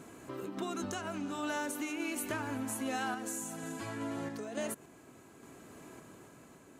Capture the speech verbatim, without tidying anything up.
No importando las distancias, tú eres